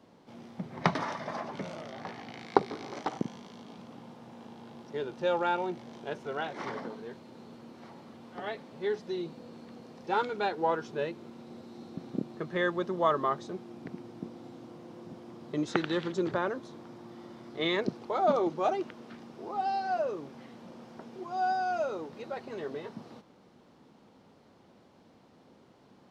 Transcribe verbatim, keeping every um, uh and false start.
Hear the tail rattling? That's the rat snake over there. Alright, here's the diamondback water snake compared with the water moccasin. Can you see the difference in the patterns? And, whoa, buddy. Whoa. Whoa. Get back in there, man.